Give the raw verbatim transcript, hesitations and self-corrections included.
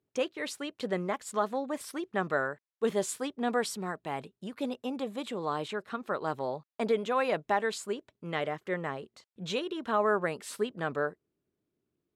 Take your sleep to the next level with Sleep Number. With a Sleep Number smart bed, you can individualize your comfort level and enjoy a better sleep night after night. J D Power ranks Sleep Number